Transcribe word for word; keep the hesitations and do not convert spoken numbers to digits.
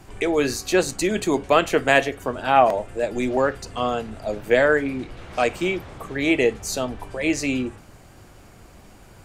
it was just due to a bunch of magic from Al that we worked on a very, like, he created some crazy